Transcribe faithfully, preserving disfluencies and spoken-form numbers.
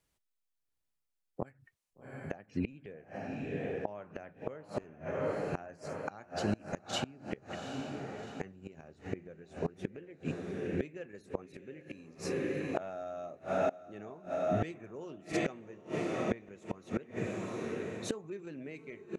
But that leader or that person has actually achieved it, and he has bigger responsibility, bigger responsibilities, uh, you know, big roles come with big responsibility. So we will make it